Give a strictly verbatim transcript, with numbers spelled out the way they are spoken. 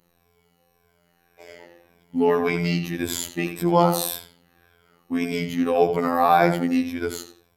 Lord, we need you to speak to us. We need you to open our eyes. We need you to